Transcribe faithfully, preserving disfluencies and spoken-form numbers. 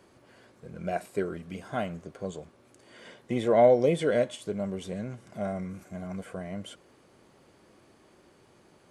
than the math theory behind the puzzle. These are all laser etched, the numbers in, um, and on the frames.